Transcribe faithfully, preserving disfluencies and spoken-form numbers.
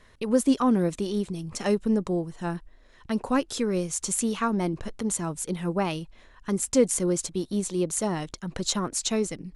It was the honour of the evening to open the ball with her, and quite curious to see how men put themselves in her way, and stood so as to be easily observed and perchance chosen.